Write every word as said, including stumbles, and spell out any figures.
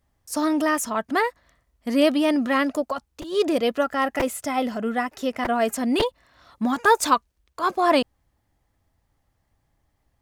Sunglass हटमा रेब्यान ब्रान्डको कति धेरै प्रकारका स्टाइलहरू राखिएका रहेछन् नि। म त छक्क परेँ।